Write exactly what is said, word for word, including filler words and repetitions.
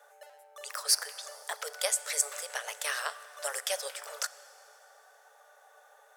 Microscopie, un podcast présenté par la Cara dans le cadre du contrat.